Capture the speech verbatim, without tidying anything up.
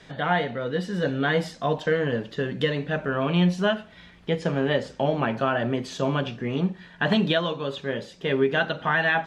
Diet, bro. This is a nice alternative to getting pepperoni and stuff. Get some of this. Oh my god, I made so much green. I think yellow goes first. Okay, we got the pineapple.